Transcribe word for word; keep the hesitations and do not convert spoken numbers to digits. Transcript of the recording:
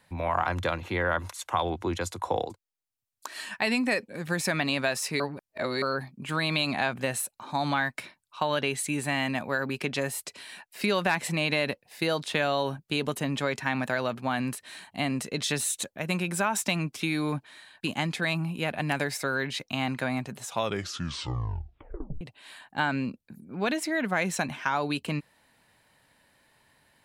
more, I'm done here. It's probably just a cold. I think that for so many of us who were dreaming of this Hallmark holiday season where we could just feel vaccinated, feel chill, be able to enjoy time with our loved ones. And it's just, I think, exhausting to be entering yet another surge and going into this holiday season. Um, what is your advice on how we can